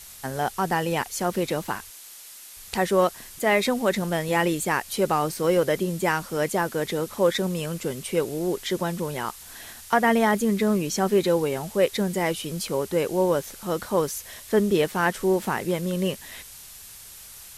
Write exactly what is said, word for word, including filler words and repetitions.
了澳大利亚消费者法。他说，在生活成本压力下，确保所有的定价和价格折扣声明准确无误至关重要。澳大利亚竞争与消费者委员会正在寻求对 Woolworths 和 Coles 分别发出法院命令，